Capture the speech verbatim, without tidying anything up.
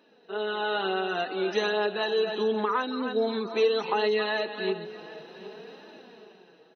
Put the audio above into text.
جادلتم عنهم في الحياة